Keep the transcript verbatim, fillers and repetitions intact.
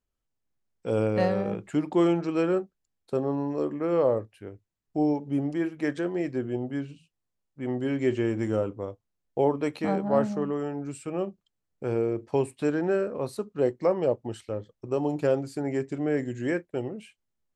Evet. Ee, Türk oyuncuların tanınırlığı artıyor. Bu Bin Bir Gece miydi? Bin Bir, Bin Bir Geceydi galiba. Oradaki başrol Aha. oyuncusunun e, posterini asıp reklam yapmışlar. Adamın kendisini getirmeye gücü yetmemiş.